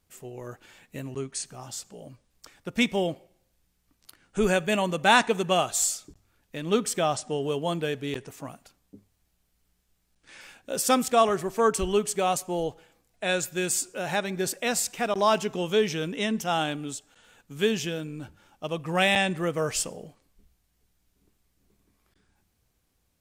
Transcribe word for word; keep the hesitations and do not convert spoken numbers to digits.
for in Luke's gospel. The people who have been on the back of the bus in Luke's gospel will one day be at the front. Uh, some scholars refer to Luke's gospel as this uh, having this eschatological vision, end times vision of a grand reversal.